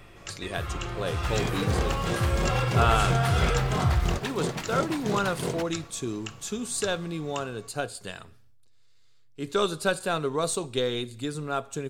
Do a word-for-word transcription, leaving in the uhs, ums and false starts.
He had to play Cole Beasley. Um, he was thirty-one of forty-two, two seventy-one and a touchdown. He throws a touchdown to Russell Gage, gives him an opportunity